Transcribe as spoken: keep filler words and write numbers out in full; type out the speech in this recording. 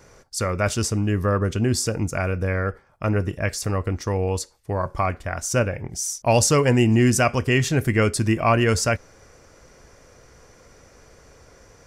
So that's just some new verbiage, a new sentence added there under the external controls for our podcast settings. Also in the news application, if we go to the audio section,